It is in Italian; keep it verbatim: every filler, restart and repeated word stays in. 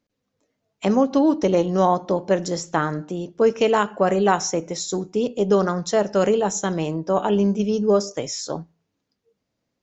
È molto utile il nuoto per gestanti, poiché l'acqua rilassa i tessuti e dona un certo rilassamento all'individuo stesso.